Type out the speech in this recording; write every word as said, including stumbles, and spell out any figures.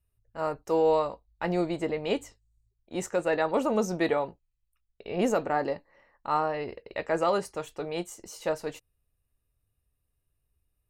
то они увидели медь и сказали, а можно мы заберем? И забрали. А оказалось то, что медь сейчас очень